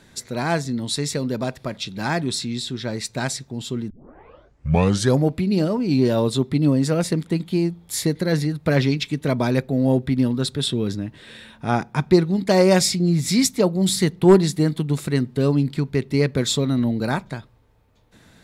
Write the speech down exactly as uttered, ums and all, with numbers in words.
trazem, não sei se é um debate partidário, se isso já está se consolidando, mas é uma opinião e as opiniões elas sempre têm que ser trazidas para a gente que trabalha com a opinião das pessoas, né? A, a pergunta é assim, existem alguns setores dentro do Frentão em que o P T é persona non grata?